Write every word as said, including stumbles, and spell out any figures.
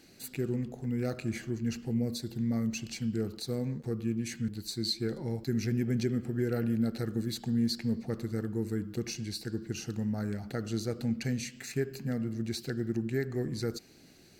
W kierunku no, jakiejś również pomocy tym małym przedsiębiorcom podjęliśmy decyzję o tym, że nie będziemy pobierali na targowisku miejskim opłaty targowej do trzydziestego pierwszego maja. Także za tą część kwietnia od dwudziestego drugiego i za